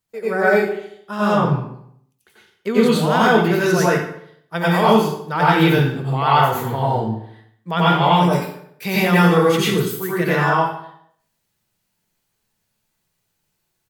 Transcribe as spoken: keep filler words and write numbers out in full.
right? Um, it was, it was wild because, because like, I mean, I was not, not even a mile from home. My, my mom, mom like came down the road. She was freaking out.